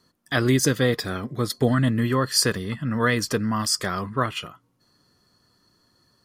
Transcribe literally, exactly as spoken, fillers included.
Elizaveta was born in New York City and raised in Moscow, Russia.